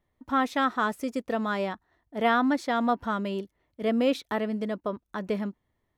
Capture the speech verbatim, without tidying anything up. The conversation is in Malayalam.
ഭാഷാ ഹാസ്യചിത്രമായ രാമ ശാമ ഭാമയിൽ രമേഷ് അരവിന്ദിനൊപ്പം അദ്ദേഹം